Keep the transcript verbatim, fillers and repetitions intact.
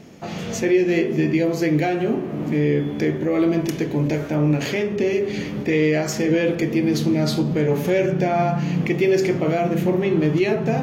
serie de, de digamos de engaño. Eh, te, probablemente te contacta un agente, te hace ver que tienes una super oferta, que tienes que pagar de forma inmediata.